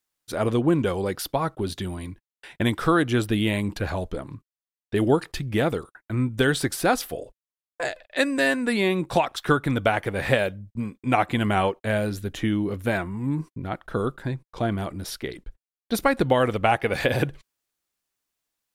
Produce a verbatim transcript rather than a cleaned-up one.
out of the window like Spock was doing and encourages the Yang to help him. They work together and they're successful. And then the Yang clocks Kirk in the back of the head, knocking him out as the two of them, not Kirk, climb out and escape. Despite the bar to the back of the head,